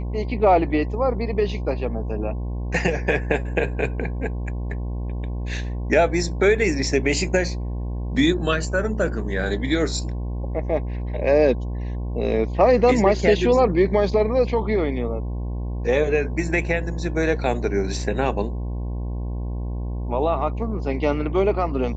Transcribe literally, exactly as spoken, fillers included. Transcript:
Ligde iki galibiyeti var. Biri Beşiktaş'a mesela. Ya biz böyleyiz işte. Beşiktaş büyük maçların takımı yani, biliyorsun. Evet. Ee, sahiden Biz de maç kendimizi seçiyorlar. Büyük maçlarda da çok iyi oynuyorlar. evet, evet, biz de kendimizi böyle kandırıyoruz işte, ne yapalım? Vallahi haklısın, sen kendini böyle kandırıyorsun.